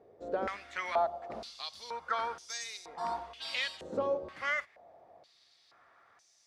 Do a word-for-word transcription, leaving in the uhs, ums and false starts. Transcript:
Down to Acapulco Bay. It's so perfect.